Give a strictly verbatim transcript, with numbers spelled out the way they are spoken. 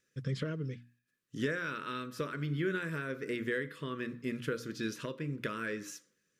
Thanks for having me. Yeah. Um, so, I mean, you and I have a very common interest, which is helping guys